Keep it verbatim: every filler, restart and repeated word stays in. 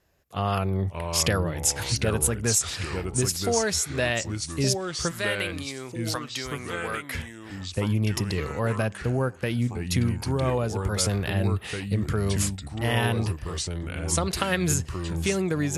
on, on steroids. steroids. That it's like this it's this like force this, that this is force preventing that you is from doing the work that you need to do, or that the work that you that to you grow do, as a person and improve. And, and sometimes improve. feeling the resistance